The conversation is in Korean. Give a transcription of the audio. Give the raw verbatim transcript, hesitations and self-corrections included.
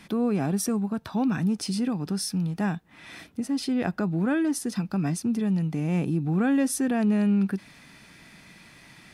또 야르세 후보가 더 많이 지지를 얻었습니다. 근데 사실 아까 모랄레스 잠깐 말씀드렸는데 이 모랄레스라는 그